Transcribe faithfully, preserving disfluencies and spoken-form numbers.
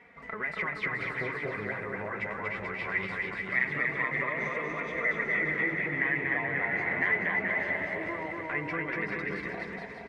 A restaurant serves full food and a large portion of Chinese food. So much for everything. nine dollars. nine dollars. I enjoyed my visit to this.